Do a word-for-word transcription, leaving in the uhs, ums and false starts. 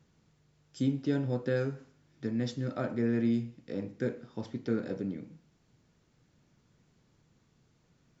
Kim Tian Hotel The National Art Gallery and Third Hospital Avenue